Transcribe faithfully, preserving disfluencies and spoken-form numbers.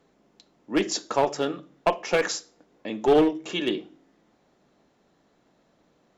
Ritz-Carlton, Optrex and Gold Kili.